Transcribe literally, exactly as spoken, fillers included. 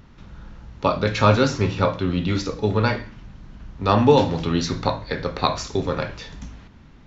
but the charges may help to reduce the overnight number of motorists who park at the parks overnight.